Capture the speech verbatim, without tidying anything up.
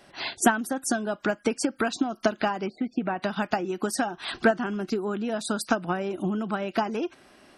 सांसदसँग प्रत्यक्ष प्रश्नोत्तर कार्यसूचीबाट हटाइएको छ। प्रधानमन्त्री ओली अस्वस्थ भए हुनुभएकाले